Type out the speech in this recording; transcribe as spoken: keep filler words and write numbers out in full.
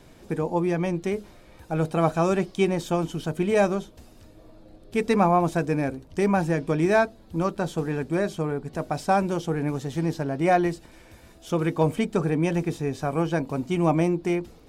pero obviamente a los trabajadores quiénes son sus afiliados. ¿Qué temas vamos a tener? Temas de actualidad, notas sobre la actualidad, sobre lo que está pasando, sobre negociaciones salariales, sobre conflictos gremiales que se desarrollan continuamente